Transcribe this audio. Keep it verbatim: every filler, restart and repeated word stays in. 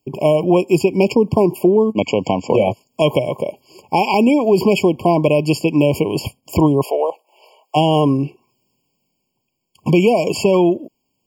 Uh, what is it? Metroid Prime four? Metroid Prime four. Yeah. Okay. Okay. I, I knew it was Metroid Prime, but I just didn't know if it was three or four. Um. But yeah, so